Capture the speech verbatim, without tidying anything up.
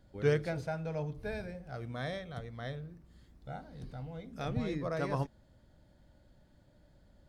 Estoy descansándolos ustedes, Abimael, Abimael, ¿verdad? Y estamos ahí, estamos ahí por ahí.